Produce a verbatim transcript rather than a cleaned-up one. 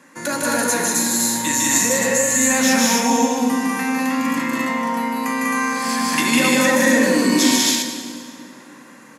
Здесь я живу, и я уверен,